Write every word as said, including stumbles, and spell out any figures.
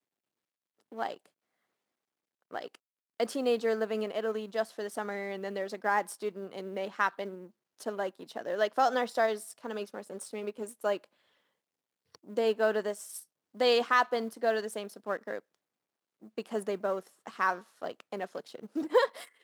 like, like a teenager living in Italy just for the summer, and then there's a grad student, and they happen to like each other. Like, Fault in Our Stars kind of makes more sense to me because it's like they go to this, they happen to go to the same support group because they both have, like, an affliction.